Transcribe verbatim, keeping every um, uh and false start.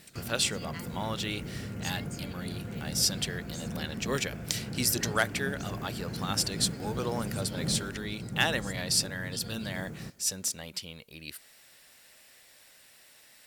Professor of Ophthalmology at Emory Eye Center in Atlanta, Georgia. He's the Director of Oculoplastics, Orbital, and Cosmetic Surgery at Emory Eye Center and has been there since nineteen eighty-four.